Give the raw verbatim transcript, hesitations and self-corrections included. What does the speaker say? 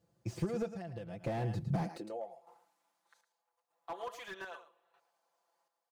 through the pandemic and back to normal. I want you to know